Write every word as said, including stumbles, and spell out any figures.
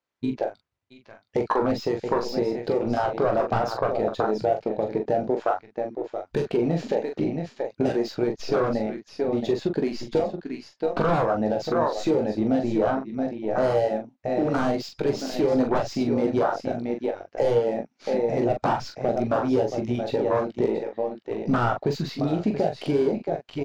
È come se fosse tornato alla Pasqua che ha celebrato qualche tempo fa, perché in effetti la risurrezione di Gesù Cristo trova nell'assunzione di Maria una espressione quasi immediata. È, è la Pasqua di Maria, si dice a volte, ma questo significa che